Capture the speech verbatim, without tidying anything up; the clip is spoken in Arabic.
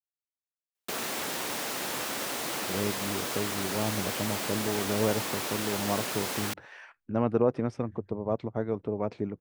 واجي اسوي واعمل عشان اوصل له، لو عرفت اوصل له وانا ما اعرفش هو فين. انما دلوقتي مثلا كنت ببعت له حاجه، قلت له ابعت لي